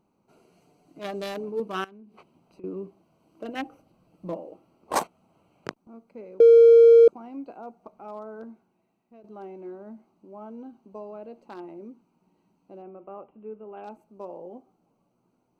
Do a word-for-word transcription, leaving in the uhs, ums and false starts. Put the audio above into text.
and then move on to the next bow. Okay, we climbed up our headliner one bow at a time, and I'm about to do the last bow.